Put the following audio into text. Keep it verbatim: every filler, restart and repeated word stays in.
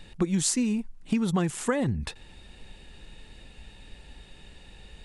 But you see, he was my friend.